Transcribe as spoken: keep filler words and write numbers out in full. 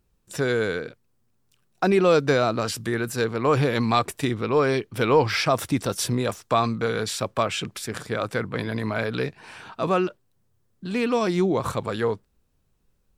ואני לא יודע להסביר את זה, ולא העמקתי, ולא, ולא הושבתי את עצמי אף פעם בספה של פסיכיאטר בעניינים האלה, אבל לי לא היו החוויות